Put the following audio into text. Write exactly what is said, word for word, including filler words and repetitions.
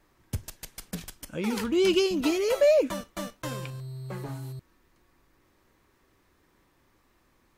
Are you freaking kidding me?